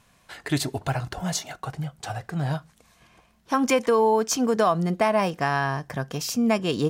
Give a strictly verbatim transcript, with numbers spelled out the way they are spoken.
그리고 지금 오빠랑 통화 중이었거든요. 전화 끊어요. 형제도 친구도 없는 딸아이가 그렇게 신나게